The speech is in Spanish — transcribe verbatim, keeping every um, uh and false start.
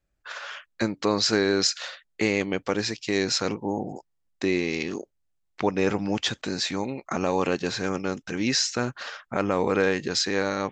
Entonces, eh, me parece que es algo de poner mucha atención a la hora ya sea de una entrevista, a la hora de ya sea